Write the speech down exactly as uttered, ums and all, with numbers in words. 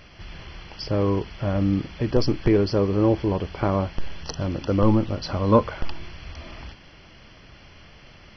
So um, it doesn't feel as though there's an awful lot of power um, at the moment. Let's have a look.